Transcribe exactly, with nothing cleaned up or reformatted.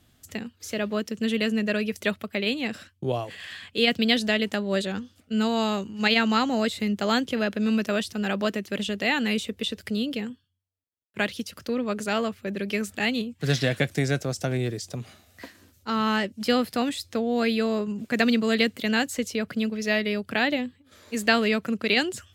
Все работают на железной дороге в трех поколениях. Вау. И от меня ждали того же. Но моя мама очень талантливая, помимо того, что она работает в эр жэ дэ, она еще пишет книги про архитектуру вокзалов и других зданий. Подожди, а как ты из этого стала юристом? А, дело в том, что ее, когда мне было лет тринадцать, ее книгу взяли и украли. Издал ее конкурент.